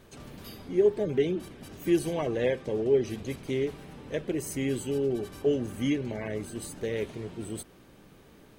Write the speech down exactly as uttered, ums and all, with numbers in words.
E eu também fiz um alerta hoje de que é preciso ouvir mais os técnicos, os